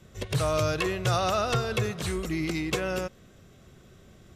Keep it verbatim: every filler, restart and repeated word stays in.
तारे नाल जुड़ी रह।